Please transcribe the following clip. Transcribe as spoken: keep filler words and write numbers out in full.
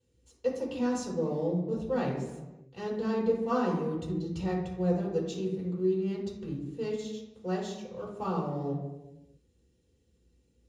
It's a casserole with rice, and I defy you to detect whether the chief ingredient be fish, flesh, or fowl.